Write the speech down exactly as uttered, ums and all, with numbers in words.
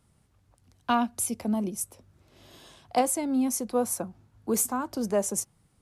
Ah, psicanalista. Essa é a minha situação. O status dessa